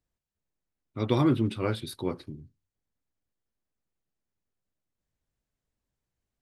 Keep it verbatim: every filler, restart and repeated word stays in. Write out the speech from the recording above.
나도 하면 좀 잘할 수 있을 것 같은데.